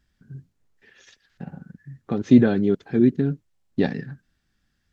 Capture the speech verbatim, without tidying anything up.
À, consider nhiều thứ chứ. Dạ dạ.